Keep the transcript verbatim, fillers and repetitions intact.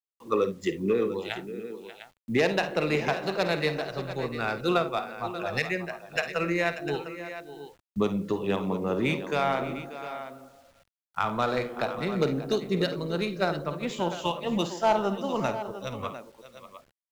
Kalau jin dulu ya, dia tidak terlihat itu karena dia tidak sempurna, itulah Pak. Makanya dia tidak terlihat Bu. Bentuk yang mengerikan. Ah, malaikat ini bentuk tidak mengerikan, tapi sosoknya besar tentu menakutkan Pak.